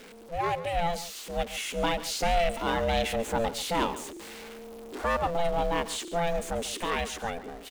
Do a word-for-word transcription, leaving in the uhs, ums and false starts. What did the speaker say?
Ideas which might save our nation from itself probably will not spring from skyscrapers.